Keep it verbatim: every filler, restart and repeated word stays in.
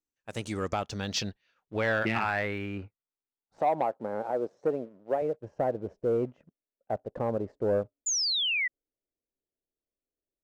I think you were about to mention, where yeah. I saw Marc Maron. I was sitting right at the side of the stage at the Comedy Store.